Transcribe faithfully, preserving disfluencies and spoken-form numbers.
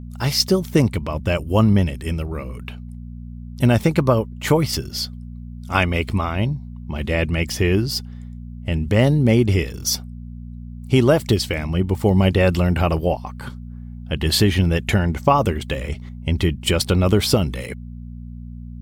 I still think about that one minute in the road. And I think about choices. I make mine, my dad makes his, and Ben made his. He left his family before my dad learned how to walk, a decision that turned Father's Day into just another Sunday.